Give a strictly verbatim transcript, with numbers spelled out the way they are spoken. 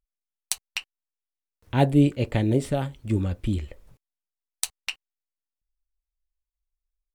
Adhi e kanisa Jumapil.